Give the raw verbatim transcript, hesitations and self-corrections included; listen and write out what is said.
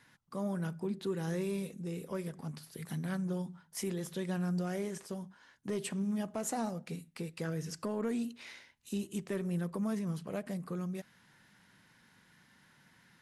como una cultura de, de, oiga, ¿cuánto estoy ganando? Si le estoy ganando a esto. De hecho, a mí me ha pasado que, que, que a veces cobro y, y, y termino, como decimos por acá en Colombia,